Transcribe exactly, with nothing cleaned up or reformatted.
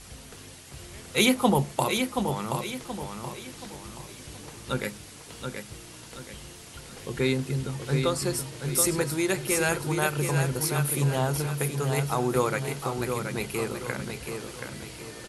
Ella es como pop. Ella es como ¿no? Ella es como ¿no? Ella es como ¿no? Ok, ok, ok. Ok, entiendo. Okay, entonces, entiendo. Si me tuvieras que si dar una recomendación final respecto de Aurora, que es Aurora, que me quedo acá, me quedo acá, me quedo.